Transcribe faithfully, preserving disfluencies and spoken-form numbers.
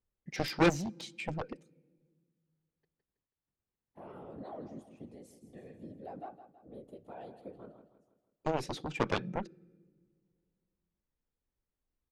Tu choisis qui tu vas être. Oh non, juste tu décides de vivre là-bas, mais t'es pareil que moi. Ah, mais ça se trouve, tu vas pas être bête.